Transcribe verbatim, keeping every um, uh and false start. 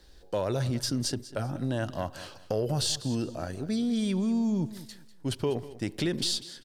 boller hele tiden til børnene, og overskud, og wii, uh. Husk på, det er glims,